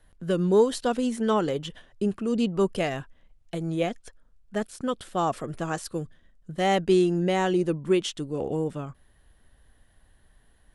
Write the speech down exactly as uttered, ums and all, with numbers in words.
The most of his knowledge included Beaucaire, and yet that's not far from Tarascon, there being merely the bridge to go over.